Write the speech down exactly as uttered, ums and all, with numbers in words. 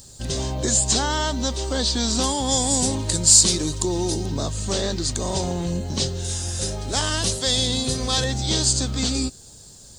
This time the pressure's on. Concede or go, my friend is gone. Life ain't what it used to be.